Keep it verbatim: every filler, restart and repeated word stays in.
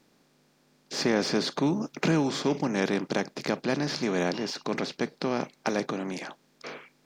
Ceausescu rehusó poner en práctica planes liberales con respecto a, a la economía.